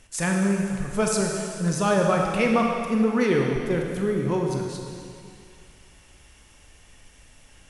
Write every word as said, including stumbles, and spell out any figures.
Stanley, the professor, and the Zyobite came up in the rear with their three hoses.